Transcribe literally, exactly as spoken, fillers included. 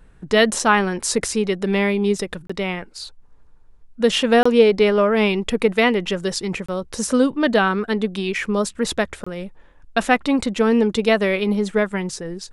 Dead silence succeeded the merry music of the dance. The Chevalier de Lorraine took advantage of this interval to salute Madame and de Guiche most respectfully, affecting to join them together in his reverences,